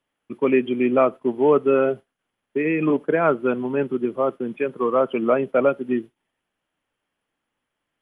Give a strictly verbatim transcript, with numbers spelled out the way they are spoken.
Colegiului Lascu Vodă. Se lucrează în momentul de față în centrul orașului la instalații de